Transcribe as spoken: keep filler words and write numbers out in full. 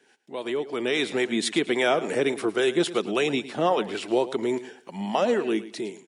Well, the Oakland A's may be skipping out and heading for Vegas, but Laney College is welcoming a minor league team.